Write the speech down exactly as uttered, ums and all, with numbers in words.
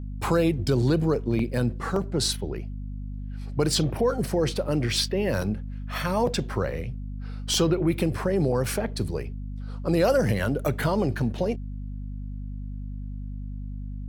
prayed deliberately and purposefully. But it's important for us to understand how to pray so that we can pray more effectively. On the other hand, a common complaint